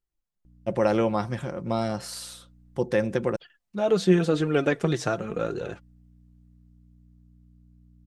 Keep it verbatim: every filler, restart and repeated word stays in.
por algo más, meja- más potente, por Claro, sí, o sea, simplemente actualizar, ¿verdad? Ya.